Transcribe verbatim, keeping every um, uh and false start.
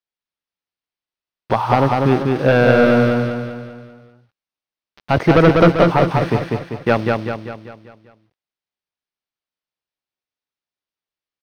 بحرف آه هات لي بلد ثالثة بحرف ف. يلا